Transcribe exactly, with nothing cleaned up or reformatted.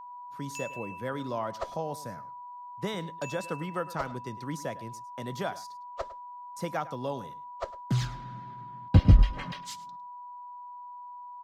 preset for a very large hall sound. Then adjust the reverb time within three seconds and adjust. Take out the low end.